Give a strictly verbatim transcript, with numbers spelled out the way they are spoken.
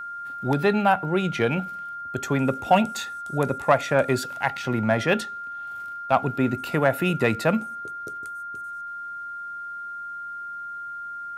Within that region, between the point where the pressure is actually measured, that would be the Q F E datum,